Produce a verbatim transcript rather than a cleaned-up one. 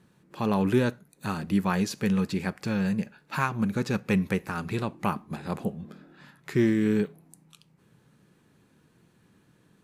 พอเราเลือกอ่า device เป็น Logic Capture แล้วเนี่ยภาพมันก็จะเป็นไปตามที่เราปรับนะครับผมคือ